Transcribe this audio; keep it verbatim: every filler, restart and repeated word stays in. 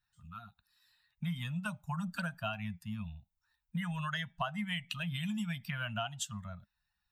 சொன்னா, நீ எந்த கொடுக்கிற காரியத்தையும் நீ உன்னுடைய பதிவேட்டில் எழுதி வைக்க வேண்டான்னு சொல்றாரு.